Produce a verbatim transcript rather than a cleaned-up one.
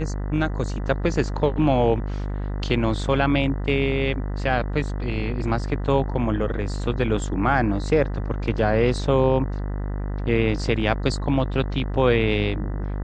es una cosita, pues es como que no solamente, o sea, pues eh, es más que todo como los restos de los humanos, ¿cierto? Porque ya eso eh, sería pues como otro tipo de,